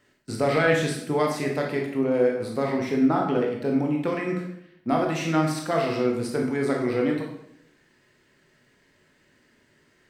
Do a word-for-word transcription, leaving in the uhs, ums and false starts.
Zdarzają się sytuacje takie, które zdarzą się nagle i ten monitoring, nawet jeśli nam wskaże, że występuje zagrożenie, to